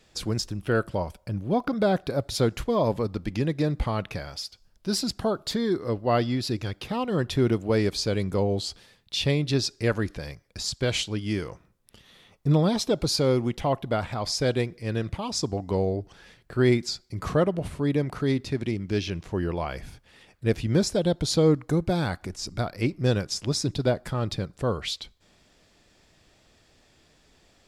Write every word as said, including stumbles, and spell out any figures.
It's Winston Faircloth, and welcome back to episode twelve of the Begin Again podcast. This is part two of why using a counterintuitive way of setting goals changes everything, especially you. In the last episode, we talked about how setting an impossible goal creates incredible freedom, creativity, and vision for your life. And if you missed that episode, go back. It's about eight minutes. Listen to that content first.